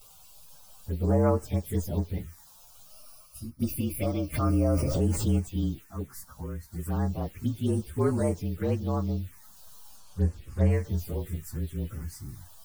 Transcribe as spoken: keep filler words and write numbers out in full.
The Valero Texas Open. T P C San Antonio's A T and T Oaks course, designed by P G A Tour legend Greg Norman, with player consultant Sergio Garcia.